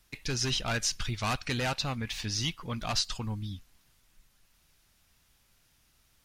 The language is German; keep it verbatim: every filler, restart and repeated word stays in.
Er betätigte sich als Privatgelehrter mit Physik und Astronomie.